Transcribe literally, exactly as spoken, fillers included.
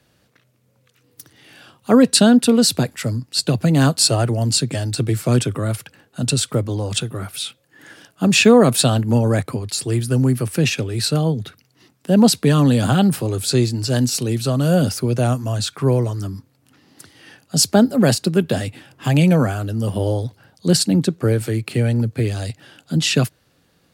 I returned to Le Spectrum, stopping outside once again to be photographed and to scribble autographs. I'm sure I've signed more record sleeves than we've officially sold. There must be only a handful of Season's End sleeves on earth without my scrawl on them. I spent the rest of the day hanging around in the hall, listening to Privy queuing the P A and shuffling